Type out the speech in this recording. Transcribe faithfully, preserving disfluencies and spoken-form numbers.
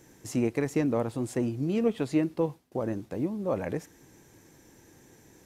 sigue creciendo, ahora son seis mil ochocientos cuarenta y un dólares.